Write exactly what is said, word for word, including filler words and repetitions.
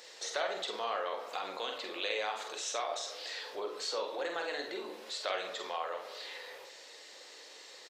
Starting tomorrow, I'm going to lay off the sauce. So what am I going to do starting tomorrow?